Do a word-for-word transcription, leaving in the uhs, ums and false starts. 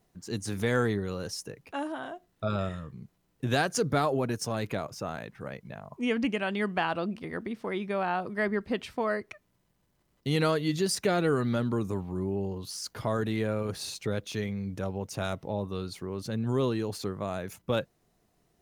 It's it's very realistic. Uh-huh. Um, that's about what it's like outside right now. You have to get on your battle gear before you go out. Grab your pitchfork. You know, you just got to remember the rules. Cardio, stretching, double tap, all those rules. And really, you'll survive. But